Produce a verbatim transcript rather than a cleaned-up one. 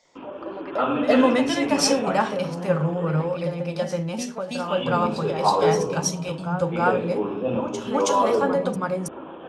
Como que te El momento en el que aseguras este rubro, en el que ya tenés fijo el trabajo, ya eso ya es casi que intocable, muchos dejan de tomar en